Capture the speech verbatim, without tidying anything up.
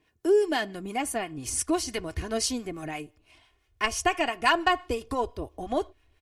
ウーマンの皆さんに少しでも楽しんでもらい、明日から頑張っていこうと思って